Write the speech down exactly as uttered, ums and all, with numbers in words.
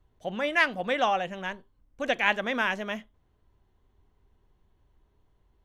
ผมไม่นั่งผมไม่รออะไรทั้งนั้นผู้จัดการจะไม่มาใช่ไหม